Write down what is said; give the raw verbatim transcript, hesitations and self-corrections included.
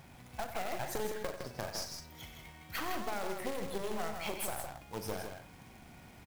Okay. That's what we put to test. How about we create a game of pizza? What's that?